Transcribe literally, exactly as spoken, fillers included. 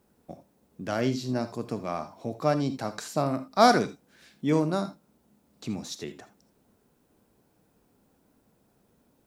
大事なことが他にたくさんあるような気もしていた。